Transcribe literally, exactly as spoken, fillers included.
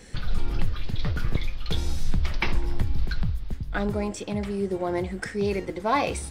I'm going to interview the woman who created the device.